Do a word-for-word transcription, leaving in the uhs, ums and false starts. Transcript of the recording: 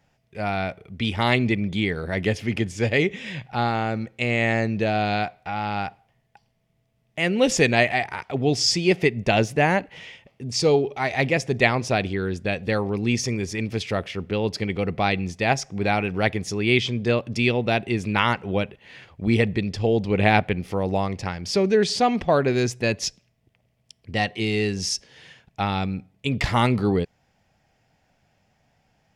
uh, behind in gear, I guess we could say. Um, and uh, uh, and listen, I, I, I we'll see if it does that. So I, I guess the downside here is that they're releasing this infrastructure bill. It's going to go to Biden's desk without a reconciliation deal, deal. That is not what we had been told would happen for a long time. So there's some part of this that's that is um, incongruous.